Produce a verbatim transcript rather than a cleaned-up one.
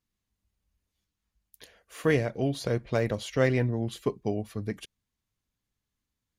Freer also played Australian rules football for Victoria.